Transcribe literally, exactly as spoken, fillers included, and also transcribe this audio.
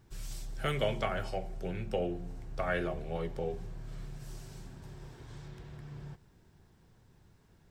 香港大學本部大樓外部